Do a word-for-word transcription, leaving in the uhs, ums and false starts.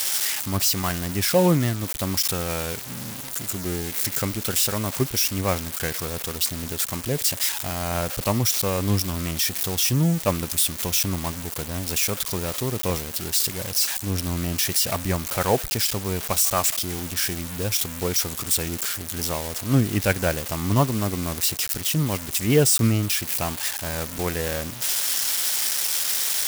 максимально дешевыми, ну, потому что, как бы, ты компьютер все равно купишь, неважно, какая клавиатура с ним идет в комплекте, а, потому что нужно уменьшить толщину, там, допустим, толщину MacBook, да, за счет клавиатуры тоже это достигается. Нужно уменьшить объем коробки, чтобы поставки удешевить, да, чтобы больше в грузовик влезало, ну, и так далее. Там много-много-много всяких причин, может быть, вес уменьшить, там, э, более...